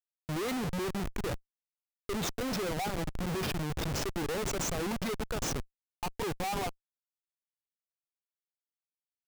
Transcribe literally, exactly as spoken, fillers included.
Nele mesmo criar. Eles congelaram investimentos em segurança, saúde e educação. Aprovaram a